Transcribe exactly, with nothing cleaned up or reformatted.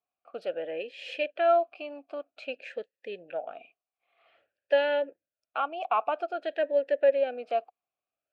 খুঁজে বেড়াই সেটাও কিন্তু ঠিক সত্যি নয়। তা আমি আপাতত যেটা বলতে পারি, আমি যা